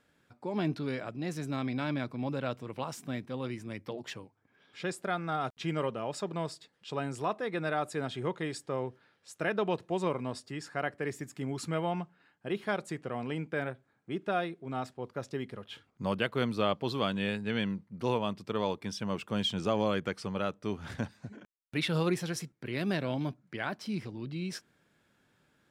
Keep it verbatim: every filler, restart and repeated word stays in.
Komentuje a dnes je známy najmä ako moderátor vlastnej televíznej talk show. Všestranná činorodá osobnosť, člen zlatej generácie našich hokejistov, stredobod pozornosti s charakteristickým úsmevom, Richard Citrón Linter. Vítaj u nás v podcaste Vykroč. No, ďakujem za pozvanie. Neviem, dlho vám to trvalo, kým ste ma už konečne zavolali, tak som rád tu. Ríšo, hovorí sa, že si priemerom piatich ľudí,